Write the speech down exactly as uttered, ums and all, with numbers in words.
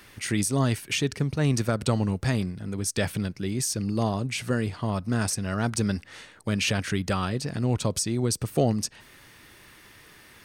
Tree's life, she'd complained of abdominal pain, and there was definitely some large, very hard mass in her abdomen. When Chatri died, an autopsy was performed.